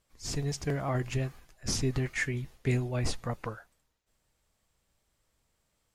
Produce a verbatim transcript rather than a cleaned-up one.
Sinister Argent, a cedar tree, pale-wise proper.